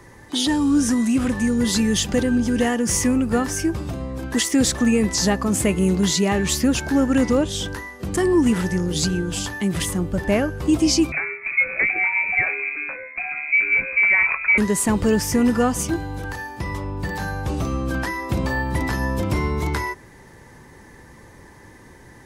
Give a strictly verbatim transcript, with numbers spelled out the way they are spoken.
Já usa o livro de elogios para melhorar o seu negócio? Os seus clientes já conseguem elogiar os seus colaboradores? Tem o livro de elogios em versão papel e digital. Recomendação para o seu negócio?